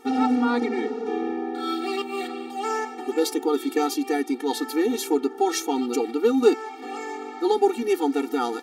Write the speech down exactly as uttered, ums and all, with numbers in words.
De beste kwalificatietijd in klasse twee is voor de Porsche van John de Wilde. De Lamborghini van der Dalen